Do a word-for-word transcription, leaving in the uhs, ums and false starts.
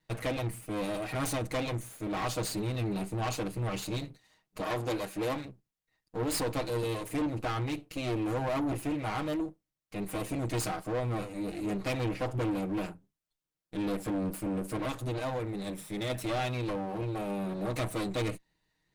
هتكلم في احنا مثلا هنتكلم في العشر سنين من ألفين وعشرة ل ألفين وعشرين كأفضل أفلام. ولسه هو كان- فيلم بتاع ميكي اللي هو أول فيلم عمله كان في ألفين وتسعة، فهو ما- ينتمي للحقبة اللي قبلها، اللي في ال- في ال- في العقد الأول من الألفينات، يعني لو قلنا إن هو كان في إنتاج